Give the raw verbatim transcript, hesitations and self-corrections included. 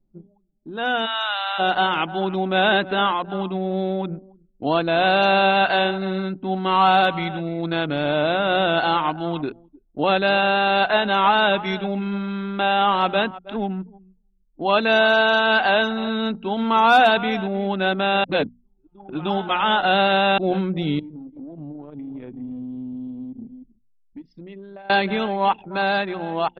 لا أعبد ما تعبدون ولا أنتم عابدون ما أعبد ولا أنا عابد ما عبدتم ولا أنتم عابدون ما عبد ذبعاءكم دينكم ولي دين. بسم الله الرحمن الرحيم.